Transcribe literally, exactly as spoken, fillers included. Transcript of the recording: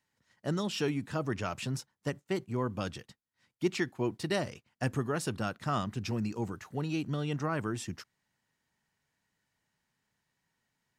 And they'll show you coverage options that fit your budget. Get your quote today at Progressive dot com to join the over twenty-eight million drivers who... Tr-